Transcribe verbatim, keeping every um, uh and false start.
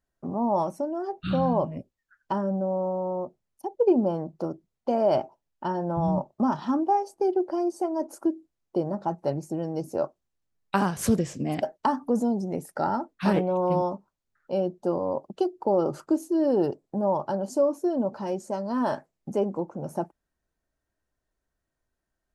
もう、その後、はい。あの、サプリメントって、あうん。の、まあ、販売している会社が作ってなかったりするんですよ。あ、そうですね。あ、ご存知ですか？あはい。えの、えっと、結構複数の、あの少数の会社が全国のサ